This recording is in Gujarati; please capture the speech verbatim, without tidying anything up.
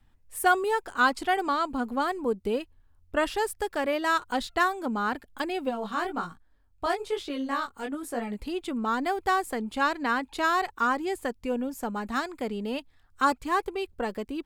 સમ્યક આચરણમાં ભગવાન બુદ્ધે પ્રશસ્ત કરેલા અષ્ટાંગ માર્ગ અને વ્યવહારમાં પંચશીલના અનુસરણથી જ માનવતા સંચારના ચાર આર્ય સત્યોનું સમાધાન કરીને આધ્યાત્મિક પ્રગતિ